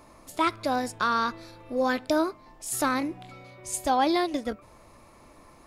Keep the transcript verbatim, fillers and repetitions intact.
factors are water, sun, soil under the